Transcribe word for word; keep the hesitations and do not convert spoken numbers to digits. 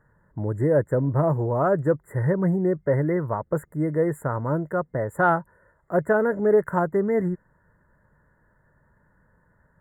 मुझे अचंभा हुआ जब छह महीने पहले वापस किए गए सामान का पैसा अचानक मेरे खाते में रि